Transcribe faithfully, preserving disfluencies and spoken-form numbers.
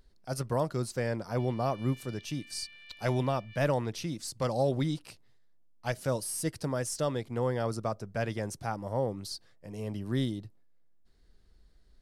As a Broncos fan, I will not root for the Chiefs. I will not bet on the Chiefs. But all week, I felt sick to my stomach knowing I was about to bet against Pat Mahomes and Andy Reid.